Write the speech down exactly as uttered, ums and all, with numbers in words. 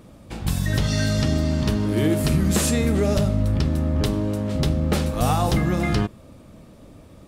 If you say run, I'll run.